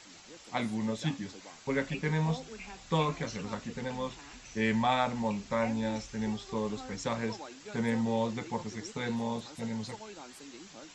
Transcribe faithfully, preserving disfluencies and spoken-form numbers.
algunos sitios, porque aquí tenemos todo que hacer. O sea, aquí tenemos eh, mar, montañas, tenemos todos los paisajes, tenemos deportes extremos, tenemos